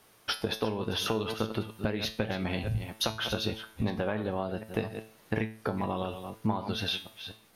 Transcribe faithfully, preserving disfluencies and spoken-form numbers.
oludest soodustatud päris peremehi, sakslasi, nende väljavaadete rikkamal alal maadluses.